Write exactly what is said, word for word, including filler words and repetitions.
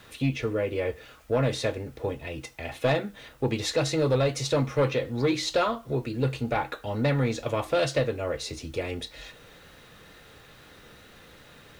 Future Radio one oh seven point eight F M. We'll be discussing all the latest on Project Restart. We'll be looking back on memories of our first ever Norwich City games.